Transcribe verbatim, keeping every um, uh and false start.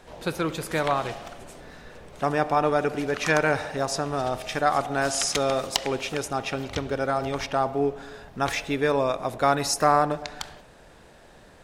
Předsedu české vlády. Dámy a pánové, dobrý večer. Já jsem včera a dnes společně s náčelníkem generálního štábu navštívil Afghánistán.